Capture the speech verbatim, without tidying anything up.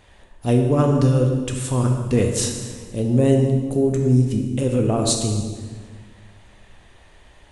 I wandered to fight death, and men called me the Everlasting.